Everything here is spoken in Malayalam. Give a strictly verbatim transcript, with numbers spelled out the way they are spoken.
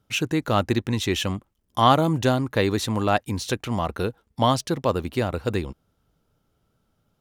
വർഷത്തെ കാത്തിരിപ്പിന് ശേഷം, ആറാം ഡാൻ കൈവശമുള്ള ഇൻസ്ട്രക്ടർമാർക്ക് മാസ്റ്റർ പദവിക്ക് അർഹതയുണ്ട്.